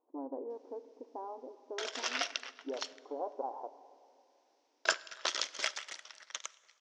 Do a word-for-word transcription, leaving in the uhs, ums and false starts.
More about your approach to sound and storytelling? Yes, perhaps I have